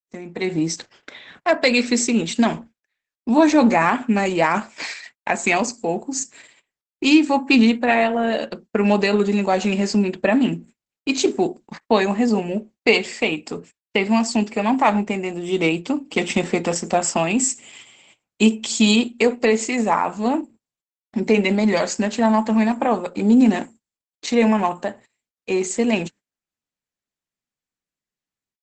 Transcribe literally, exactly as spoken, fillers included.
Tem um imprevisto. Aí eu peguei e fiz o seguinte, não, vou jogar na I A, assim, aos poucos, e vou pedir para ela, para o modelo de linguagem resumido para mim. E, tipo, foi um resumo perfeito. Teve um assunto que eu não estava entendendo direito, que eu tinha feito as citações, e que eu precisava entender melhor, senão eu tirar nota ruim na prova. E, menina, tirei uma nota excelente.